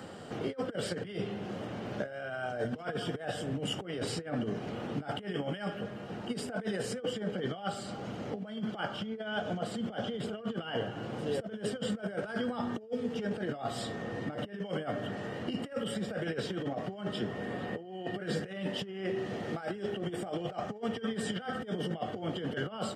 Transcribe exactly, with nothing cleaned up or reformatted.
E eu percebi, é, embora estivéssemos nos conhecendo naquele momento, que estabeleceu-se entre nós uma empatia, uma simpatia extraordinária. Estabeleceu-se, na verdade, uma ponte entre nós, naquele momento. E tendo se estabelecido uma ponte, o presidente Marito me falou da ponte, eu disse, já que temos uma ponte entre nós,